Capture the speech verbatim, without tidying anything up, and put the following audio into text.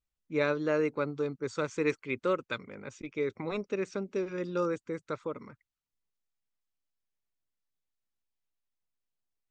y habla de cuando empezó a ser escritor también, así que es muy interesante verlo desde esta forma.